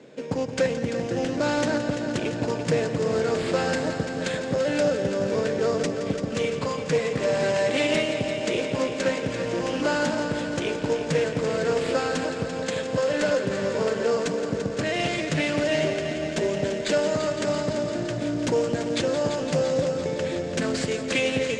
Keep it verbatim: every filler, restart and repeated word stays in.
Nikupe nyumba, nikupe ghorofa, olololo, nikupe gari, nikupe nyumba, nikupe ghorofa, olololo, baby we, kuna mchongo, kuna mchongo, na usikili